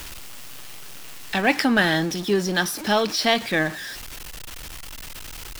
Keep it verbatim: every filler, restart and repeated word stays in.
I recommend using a spell checker